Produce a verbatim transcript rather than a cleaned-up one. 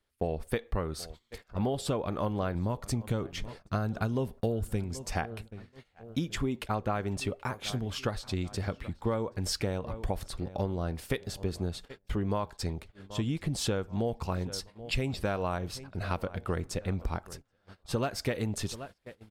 for FitPros. I'm also an online marketing coach, and I love all things tech. Each week, I'll dive into actionable strategy to help you grow and scale a profitable online fitness business through marketing, so you can serve more clients, change their lives, and have a greater impact. So let's get into it.